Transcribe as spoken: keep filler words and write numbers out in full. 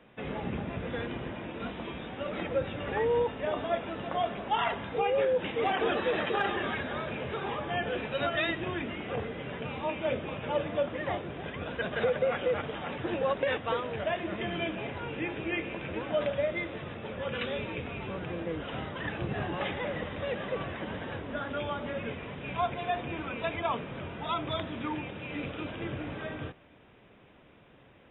我别帮我。This week for the ladies, for the ladies. No one gets it. Okay, let's do it. Check it out. What I'm going to do is to keep